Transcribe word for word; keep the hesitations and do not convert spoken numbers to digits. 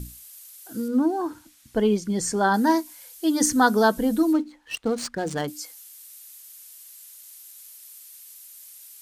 «Ну», — произнесла она и не смогла придумать, что сказать.